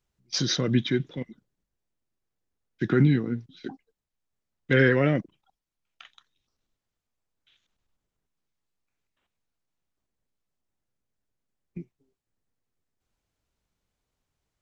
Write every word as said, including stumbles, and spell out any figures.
Ils se sont habitués de prendre. C'est connu, ouais. C'est- Mais voilà,